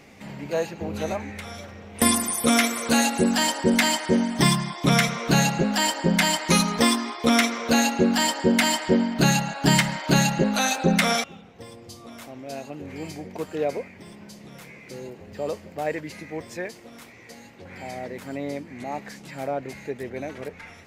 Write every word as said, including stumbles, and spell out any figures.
दीघा এসে পৌঁছালাম। আমরা এখন রুম বুক করতে যাব, তো চলো। বাইরে বৃষ্টি পড়ছে আর এখানে মাস্ক ছাড়া ঢুকতে দেবে না ঘরে।